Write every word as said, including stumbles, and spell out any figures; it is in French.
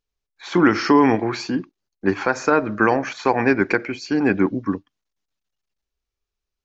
Sous le chaume roussi, les façades blanches s'ornaient de capucines et de houblon.